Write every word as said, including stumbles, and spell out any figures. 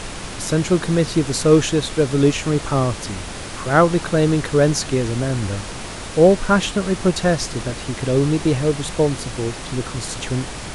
The Central Committee of the Socialist Revolutionary Party, proudly claiming Kerensky as a member, all passionately protested that he could only be held responsible to the constituent